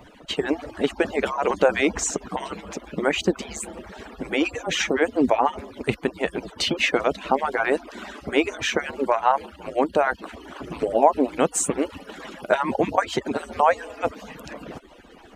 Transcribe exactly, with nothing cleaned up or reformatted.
Ich bin hier gerade unterwegs und möchte diesen mega schönen warmen, ich bin hier im T-Shirt, hammergeil, mega schönen warmen Montagmorgen nutzen, ähm, um euch eine neue